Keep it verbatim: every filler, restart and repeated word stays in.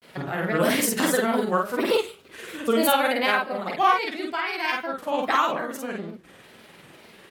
And I realized it doesn't really work for me. So when someone in an app, I'm like, why did you buy that for twelve dollars?